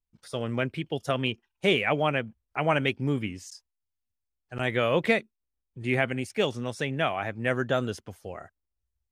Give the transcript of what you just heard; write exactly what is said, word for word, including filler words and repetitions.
So when, when people tell me, hey, I want to, I want to make movies, and I go, okay, do you have any skills? And they'll say, no, I have never done this before.